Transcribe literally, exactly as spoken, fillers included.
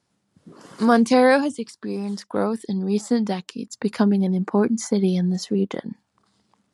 Montero has experienced growth in recent decades, becoming an important city in this region.